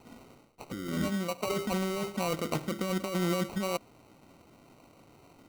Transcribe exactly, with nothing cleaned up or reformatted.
Mis mejores amigos que, que pasé tiempo en metro.